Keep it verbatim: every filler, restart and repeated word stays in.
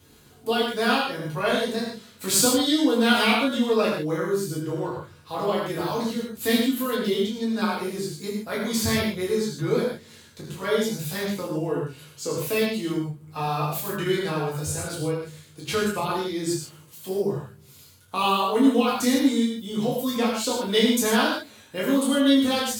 like that and pray. And then for some of you, when that happened, you were like, where is the door? How do I get out of here? Thank you for engaging in that. It is, it, like we sang, it is good to praise and thank the Lord. So thank you uh, for doing that with us. That is what the church body is for. Uh, when you walked in, you, you hopefully got yourself a name tag. Everyone's wearing name tags